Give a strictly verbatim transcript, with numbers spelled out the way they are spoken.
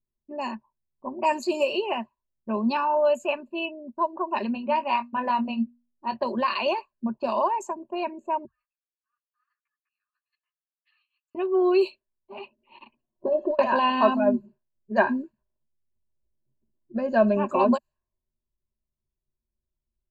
Nên là cũng đang suy nghĩ là rủ nhau xem phim, không không phải là mình ra rạp mà là mình à, tụ lại á một chỗ á, xong xem xong nó vui. Cũng vui Hoặc ạ. là Hoặc là dạ, ừ, bây giờ mình hoặc là có bữa